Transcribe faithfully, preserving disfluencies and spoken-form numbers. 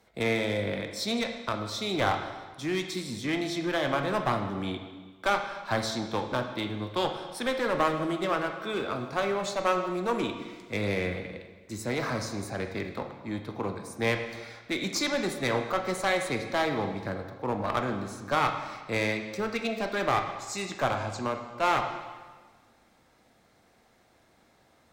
えー、深夜、あの深夜じゅういちじ、じゅうにじぐらいまでの番組が配信となっているのと、すべての番組ではなく、あの対応した番組のみ、えー、実際に配信されているというところですね。で、一部ですね、追っかけ再生非対応みたいなところもあるんですが、えー、基本的に例えばしちじから始まった